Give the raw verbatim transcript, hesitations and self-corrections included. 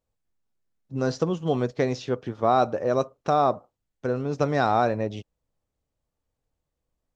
nós estamos no momento que a iniciativa privada, ela tá, pelo menos na minha área, né, de